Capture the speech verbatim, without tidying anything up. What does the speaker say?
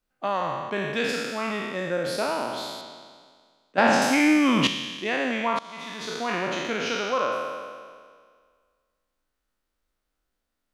um, been disappointed in themselves. That's huge. The enemy wants to get you disappointed, what you could have, should have, would have.